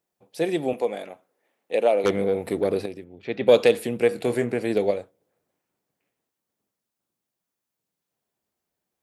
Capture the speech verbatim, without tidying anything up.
Serie TV un po' meno. È raro che mi che guardo serie TV. Cioè tipo a te il film pref il tuo film preferito qual è?